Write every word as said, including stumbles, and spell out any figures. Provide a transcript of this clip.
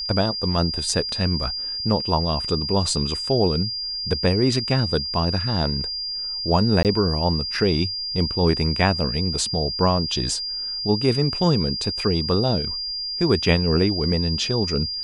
About the month of September, not long after the blossoms are fallen, the berries are gathered by the hand. One labourer on the tree, employed in gathering the small branches, will give employment to three below, who are generally women and children,